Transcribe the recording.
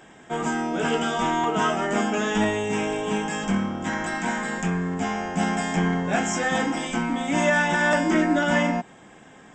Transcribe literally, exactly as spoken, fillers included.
with an old dollar blade that said meet me at midnight.